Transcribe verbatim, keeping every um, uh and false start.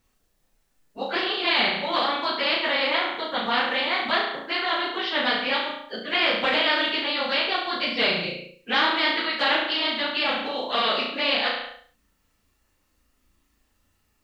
वो कहीं है, वो हमको देख रहे हैं, हमको संभाल रहे हैं, बस उतने में हमें खुश रहना चाहिए। हम इतने बड़े लेवल के नहीं हो गए कि हमको दिख जाएंगे। ना हमने ऐसे कोई कर्म किए हैं जो कि हमको अ, इतने